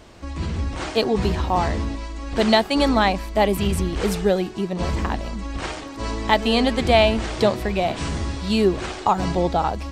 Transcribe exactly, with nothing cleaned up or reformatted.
It will be hard, but nothing in life that is easy is really even worth having. At the end of the day, don't forget, you are a bulldog.